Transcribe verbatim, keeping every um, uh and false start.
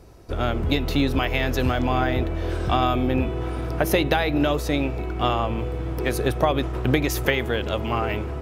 Um, getting to use my hands and my mind, um, and I'd say diagnosing um, is, is probably the biggest favorite of mine.